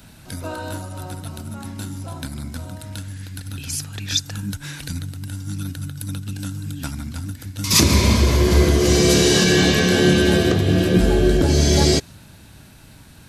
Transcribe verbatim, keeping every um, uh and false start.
Izvorište.